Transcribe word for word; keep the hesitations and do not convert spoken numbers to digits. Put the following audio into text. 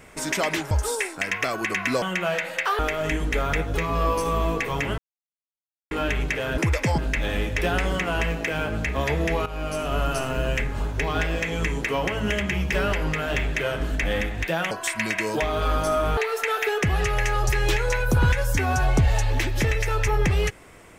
It's a try move up. Like bad with the block. I'm like, ah, you gotta go, going like that. Lay down like that. Oh why? Why are you going to be down like that? Lay down. Nigga. Why?